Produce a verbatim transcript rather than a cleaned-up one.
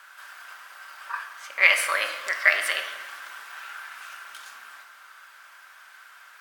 Seriously, you're crazy.